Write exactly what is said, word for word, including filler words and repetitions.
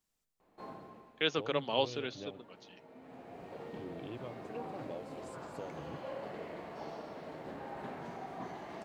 그래서 그런 마우스를 쓰는 거지. 그 일반 플랫폼 마우스를 썼어.